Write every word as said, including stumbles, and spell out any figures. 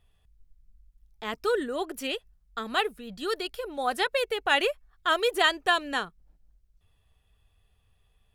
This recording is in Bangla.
এত লোক যে আমার ভিডিও দেখে মজা পেতে পারে আমি জানতাম না!